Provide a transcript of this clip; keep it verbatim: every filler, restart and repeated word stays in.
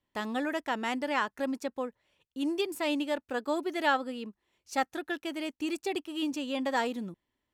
തങ്ങളുടെ കമാൻഡറെ ആക്രമിച്ചപ്പോൾ ഇന്ത്യൻ സൈനികർ പ്രകോപിതരാകുകയും ശത്രുക്കൾക്കെതിരെ തിരിച്ചടിക്കുകയും ചെയ്യേണ്ടതായിരുന്നു.